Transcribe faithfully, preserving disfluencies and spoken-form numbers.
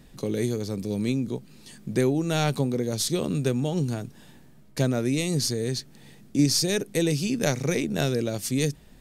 Colegio de Santo Domingo, de una congregación de monjas canadienses y ser elegida reina de la fiesta